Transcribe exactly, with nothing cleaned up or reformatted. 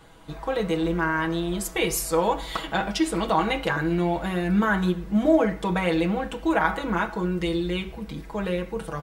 piccole delle mani. Spesso eh, ci sono donne che hanno eh, mani molto belle, molto curate, ma con delle cuticole purtroppo